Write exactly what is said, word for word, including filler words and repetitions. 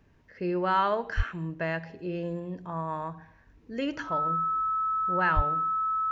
He will come back in a little while.